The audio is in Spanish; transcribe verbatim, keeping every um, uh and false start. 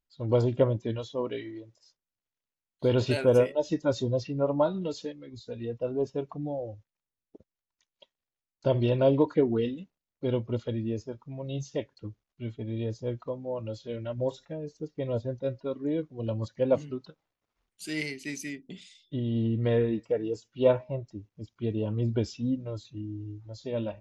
Son básicamente unos sobrevivientes. Pero si Claro, fuera sí. una situación así normal, no sé, me gustaría tal vez ser como también algo que huele, pero preferiría ser como un insecto. Preferiría ser como, no sé, una mosca de estas que no hacen tanto ruido como la mosca de la Mm, fruta. sí, sí, sí. Y me dedicaría a espiar gente, espiaría a mis vecinos y, no sé, a la